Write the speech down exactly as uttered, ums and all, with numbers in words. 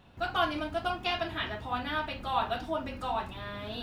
ก็ตอนนี้มันก็ต้องแก้ปัญหาเฉพาะหน้าไปก่อนก็ทนไปก่อนไง